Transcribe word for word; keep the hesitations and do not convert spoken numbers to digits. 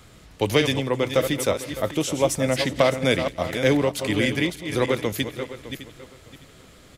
Pod vedením Roberta Fica. A kto sú vlastne naši partneri? A európski lídri s Robertom Ficom.